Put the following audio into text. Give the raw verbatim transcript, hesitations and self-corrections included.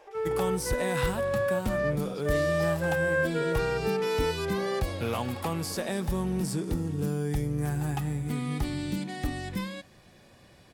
Con sẽ hát ca ngợi Ngài, lòng con sẽ vâng giữ lời Ngài.